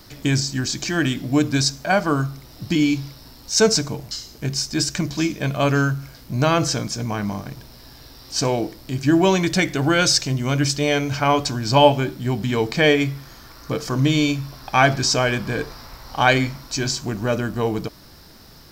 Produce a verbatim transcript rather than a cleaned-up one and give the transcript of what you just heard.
is your security. Would this ever be sensical? It's just complete and utter nonsense in my mind. So if you're willing to take the risk and you understand how to resolve it, you'll be okay. But for me, I've decided that I just would rather go with the